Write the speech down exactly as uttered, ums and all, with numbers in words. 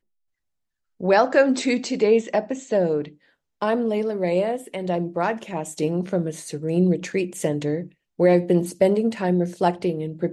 Welcome to today's episode. I'm Layla Reyes, and I'm broadcasting from a serene retreat center where I've been spending time reflecting and preparing